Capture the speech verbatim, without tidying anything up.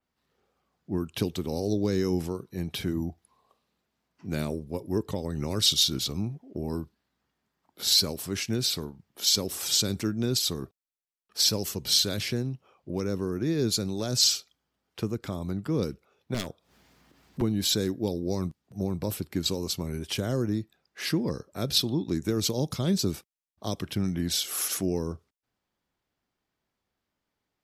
We're tilted all the way over into now what we're calling narcissism or selfishness or self-centeredness or self-obsession, whatever it is, and less to the common good. Now, when you say, well, Warren, Warren Buffett gives all this money to charity, sure, absolutely. There's all kinds of opportunities for